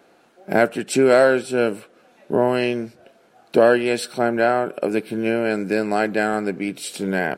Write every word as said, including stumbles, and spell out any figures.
After two hours of rowing, Darius climbed out of the canoe and then lied down on the beach to nap.